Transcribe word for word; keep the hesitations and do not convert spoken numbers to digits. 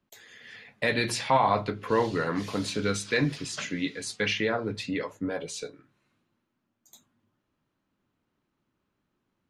At its heart, the program considers dentistry a specialty of medicine.